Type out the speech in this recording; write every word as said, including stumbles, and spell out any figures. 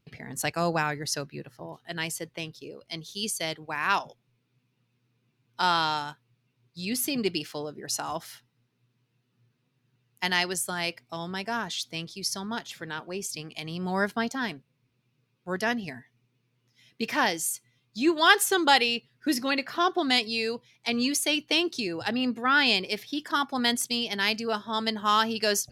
appearance, like, oh, wow, you're so beautiful. And I said, thank you. And he said, wow, uh, you seem to be full of yourself. And I was like, oh my gosh, thank you so much for not wasting any more of my time. We're done here. Because you want somebody who's going to compliment you and you say thank you. I mean, Brian, if he compliments me and I do a hum and haw, he goes,